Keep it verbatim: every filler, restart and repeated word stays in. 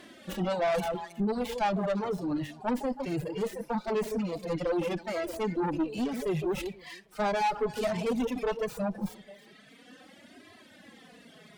epidemiológico no estado do Amazonas. Com certeza, esse fortalecimento entre a U G P S, Edurb e a Sejusc fará com que a rede de proteção